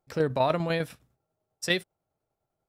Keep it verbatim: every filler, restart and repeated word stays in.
Clear bottom wave. Safe.